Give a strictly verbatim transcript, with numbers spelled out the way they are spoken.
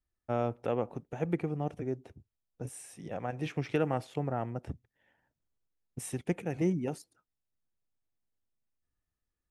آه طبعا كنت بحب كيفن هارت جدا. بس يعني ما عنديش مشكلة مع السمرة عامة. بس الفكرة ليه يا اسطى؟